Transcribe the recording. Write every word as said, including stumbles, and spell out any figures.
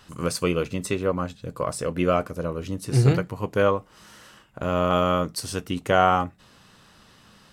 ve svojí ložnici, že jo, máš jako asi obývák a teda ložnici, mm-hmm. jsem tak pochopil. Uh, co se týká